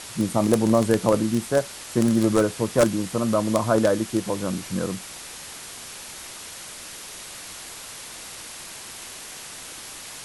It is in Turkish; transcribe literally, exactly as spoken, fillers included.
bir insan bile bundan zevk alabildiyse senin gibi böyle sosyal bir insanın ben bundan hayli hayli keyif alacağını düşünüyorum.